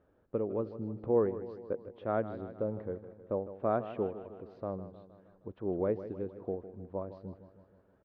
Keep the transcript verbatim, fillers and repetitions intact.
But it was notorious that the charges of Dunkirk fell far short of the sums which were wasted at court in Weissenfels.